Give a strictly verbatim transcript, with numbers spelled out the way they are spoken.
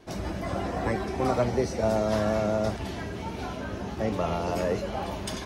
はい、こんな感じでした。バイバイ。